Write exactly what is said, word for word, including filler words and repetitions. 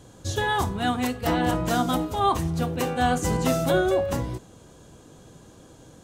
Chão é um regato, é uma ponte, é um pedaço de pão.